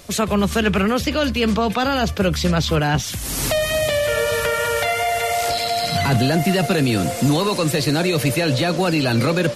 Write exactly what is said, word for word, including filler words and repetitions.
Vamos a conocer el pronóstico del tiempo para las próximas horas. Atlántida Premium, nuevo concesionario oficial Jaguar y Land Rover